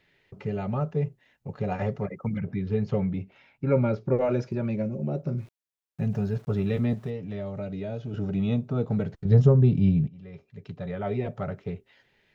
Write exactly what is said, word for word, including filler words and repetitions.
que la mate o que la deje por ahí convertirse en zombie. Y lo más probable es que ella me diga, no, mátame. Entonces posiblemente le ahorraría su sufrimiento de convertirse en zombie y, y le, le quitaría la vida para que